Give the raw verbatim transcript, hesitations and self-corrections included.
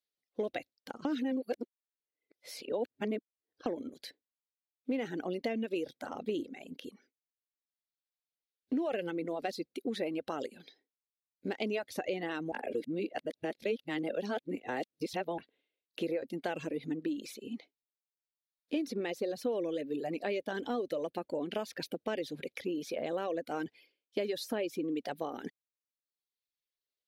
lopettaa ahnenukat. Siopane halunnut. Minähän olin täynnä virtaa viimeinkin. Nuorena minua väsytti usein ja paljon. Mä en jaksa enää mua ryhmyä, kirjoitin tarharyhmän biisiin. Ensimmäisellä soololevylläni ajetaan autolla pakoon raskasta parisuhdekriisiä ja lauletaan, ja jos saisin mitä vaan.